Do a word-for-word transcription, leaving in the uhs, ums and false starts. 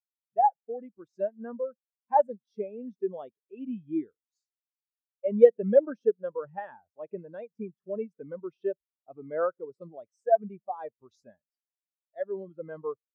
that forty percent number hasn't changed in like eighty years. And yet the membership number has. Like in the nineteen twenties, the membership of America was something like seventy-five percent. Everyone was a member.